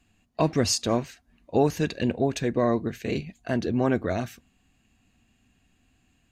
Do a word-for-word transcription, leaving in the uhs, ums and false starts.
Obrastov authored an autobiography and a monograph